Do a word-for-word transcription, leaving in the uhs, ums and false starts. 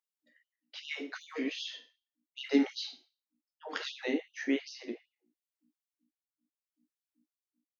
qui est Corvus, épidémie, emprisonné, tué, exilé.